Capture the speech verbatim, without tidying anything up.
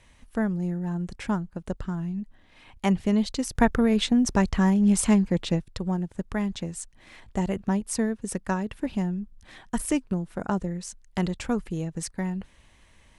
firmly around the trunk of the pine, and finished his preparations by tying his handkerchief to one of the branches, that it might serve as a guide for him, a signal for others, and a trophy of his grandfather.